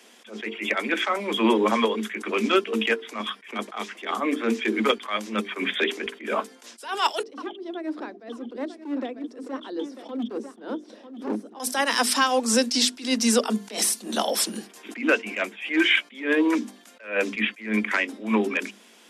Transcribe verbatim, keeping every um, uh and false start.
tatsächlich angefangen. So haben wir uns gegründet und jetzt nach knapp acht Jahren sind wir über dreihundertfünfzig Mitglieder. Sag mal, und ich habe mich immer gefragt, bei so Brettspielen, da gibt es ja alles von bis, ne? Was aus deiner Erfahrung sind die Spiele, die so am besten laufen? Spieler, die ganz viel spielen, äh, die spielen kein Uno mit